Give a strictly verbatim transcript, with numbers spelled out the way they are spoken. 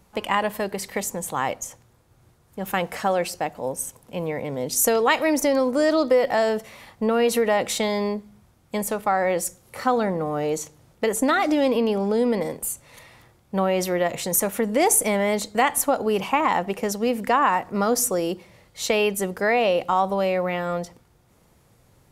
Out of focus Christmas lights. You'll find color speckles in your image. So Lightroom's doing a little bit of noise reduction insofar as color noise, but it's not doing any luminance noise reduction. So for this image, that's what we'd have, because we've got mostly shades of gray all the way around